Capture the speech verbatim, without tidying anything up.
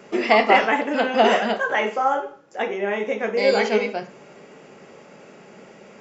you have ah? I don't know cause I saw okay never mind you can continue talking. You show me first